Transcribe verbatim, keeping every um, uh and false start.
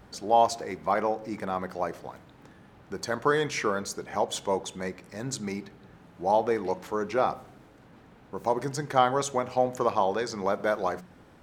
has lost a vital economic lifeline, the temporary insurance that helps folks make ends meet while they look for a job. Republicans in Congress went home for the holidays and let that life